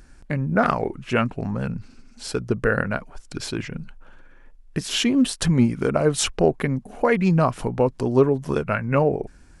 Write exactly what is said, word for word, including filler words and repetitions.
"And now, gentlemen," said the baronet with decision, "it seems to me that I have spoken quite enough about the little that I know.